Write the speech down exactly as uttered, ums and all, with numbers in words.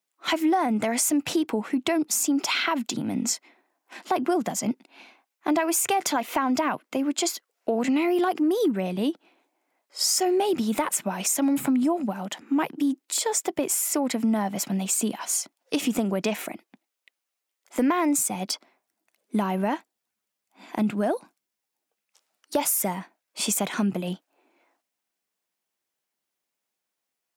I've learned there are some people who don't seem to have demons. Like Will doesn't. And I was scared till I found out they were just ordinary like me, really. So maybe that's why someone from your world might be just a bit sort of nervous when they see us, if you think we're different. The man said, Lyra? And Will? Yes, sir, she said humbly.